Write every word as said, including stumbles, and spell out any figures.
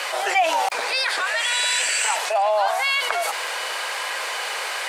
Nej! Bra!